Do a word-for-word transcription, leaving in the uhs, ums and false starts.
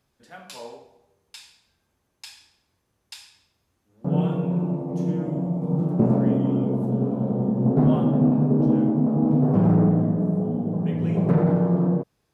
Tempo. One, two, three, four. One, two. Big leap.